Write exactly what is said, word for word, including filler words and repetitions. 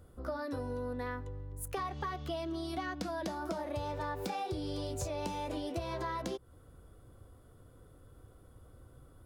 Con una scarpa che miracolo, correva felice, rideva di